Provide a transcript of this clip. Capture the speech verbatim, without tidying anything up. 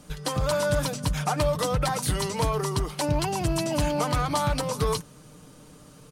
I no go die tomorrow. Mm-hmm. My mama no go